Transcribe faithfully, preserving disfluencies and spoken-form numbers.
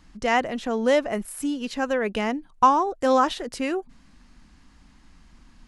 dead and shall live and see each other again? All, Elisha too?